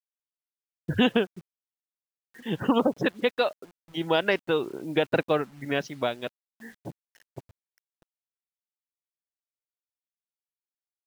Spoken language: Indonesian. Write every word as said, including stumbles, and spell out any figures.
Maksudnya kok gimana itu nggak terkoordinasi banget?